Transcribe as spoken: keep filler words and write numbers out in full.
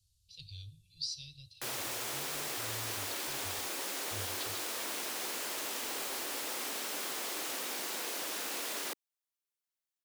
ago, you say that